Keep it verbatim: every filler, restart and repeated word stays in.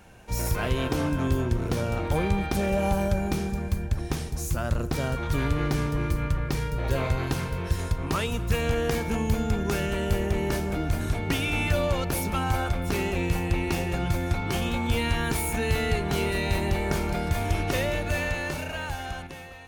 Zairundurra ointean zartatu da maite duen bihotz baten ina zeinen ederra.